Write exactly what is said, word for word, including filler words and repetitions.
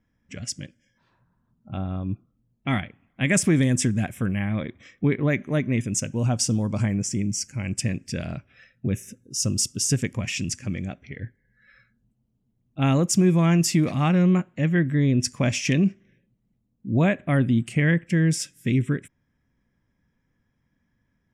adjustment. Um, all right. I guess we've answered that for now. We, like like Nathan said, we'll have some more behind the scenes content uh, with some specific questions coming up here. Uh, let's move on to Autumn Evergreen's question. What are the characters' favorite?